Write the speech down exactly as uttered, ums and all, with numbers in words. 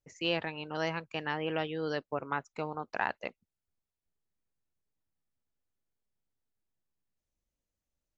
cierran y no dejan que nadie lo ayude por más que uno trate.